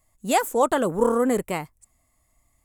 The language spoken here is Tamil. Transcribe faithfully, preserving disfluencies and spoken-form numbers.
ஏன் போட்டோல உர்ருன்னு இருக்க?